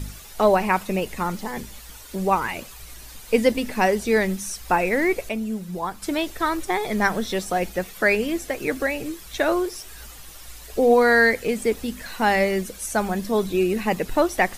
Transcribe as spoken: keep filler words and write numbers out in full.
oh, I have to make content. Why? Is it because you're inspired and you want to make content and that was just like the phrase that your brain chose? Or is it because someone told you you had to post X